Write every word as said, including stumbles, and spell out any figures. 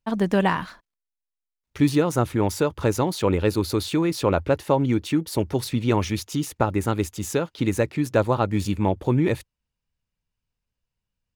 de dollars. Plusieurs influenceurs présents sur les réseaux sociaux et sur la plateforme YouTube sont poursuivis en justice par des investisseurs qui les accusent d'avoir abusivement promu F